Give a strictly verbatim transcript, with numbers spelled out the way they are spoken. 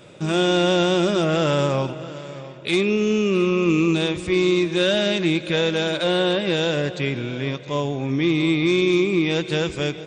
إن في ذلك لآيات لقوم يتفكرون.